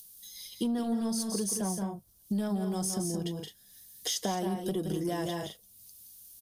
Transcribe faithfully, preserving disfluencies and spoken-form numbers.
E não o nosso coração, não o nosso amor, que está aí para brilhar.